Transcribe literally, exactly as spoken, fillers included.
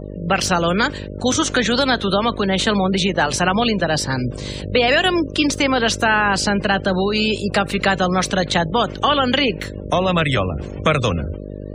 Barcelona, cursos que ajuden a tothom a conèixer el món digital. Serà molt interessant. Bé, a veure en quins temes està centrat avui i que ha ficat el nostre chatbot. Hola, Enric. Hola, Mariola. Perdona.